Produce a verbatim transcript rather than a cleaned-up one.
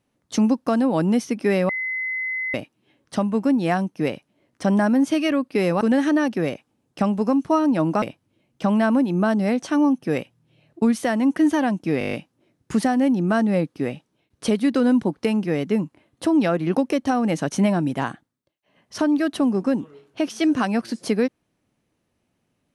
중부권은 원네스교회와 교회, 전북은 예안교회, 전남은 세계로교회와 부는 하나교회, 경북은 포항영광교회, 경남은 임마누엘 창원교회, 울산은 큰사랑교회, 부산은 임마누엘교회, 제주도는 복된교회 등 총 열일곱 개 타운에서 진행합니다. 선교총국은 핵심 방역수칙을